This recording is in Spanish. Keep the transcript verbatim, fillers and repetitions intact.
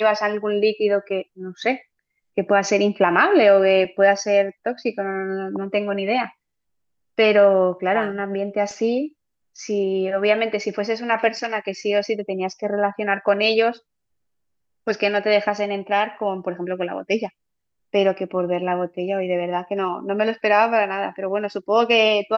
llevas algún líquido que, no sé, que pueda ser inflamable o que pueda ser tóxico, no, no, no tengo ni idea. Pero claro, en un ambiente así, si obviamente si fueses una persona que sí o sí te tenías que relacionar con ellos, pues que no te dejasen entrar con, por ejemplo, con la botella. Pero que por ver la botella, hoy de verdad que no, no me lo esperaba para nada. Pero bueno, supongo que tú